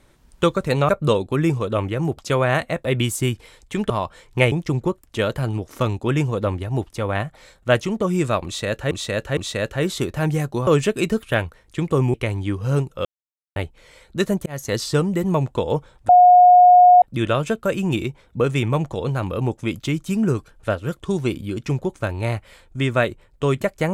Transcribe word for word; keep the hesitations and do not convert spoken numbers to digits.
Tôi có thể nói cấp độ của Liên Hội đồng Giám mục châu Á F A B C, chúng tôi họ ngày Trung Quốc trở thành một phần của Liên Hội đồng Giám mục châu Á, và chúng tôi hy vọng sẽ thấy sẽ thấy sẽ thấy sự tham gia của họ. Tôi rất ý thức rằng chúng tôi muốn càng nhiều hơn ở này. Đức Thánh Cha sẽ sớm đến Mông Cổ. Và điều đó rất có ý nghĩa bởi vì Mông Cổ nằm ở một vị trí chiến lược và rất thú vị giữa Trung Quốc và Nga. Vì vậy, tôi chắc chắn